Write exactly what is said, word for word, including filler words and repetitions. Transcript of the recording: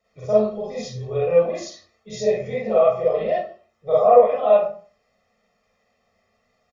tameṭṭut-is d warraw-is iserkeb-iten ɣef iɣyal, dɣa ṛuḥen ɣer